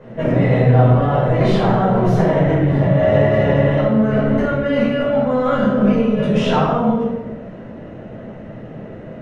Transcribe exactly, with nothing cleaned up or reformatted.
मेरा बादशाह हुसैन है, अमर में रोमान हुई जो शाम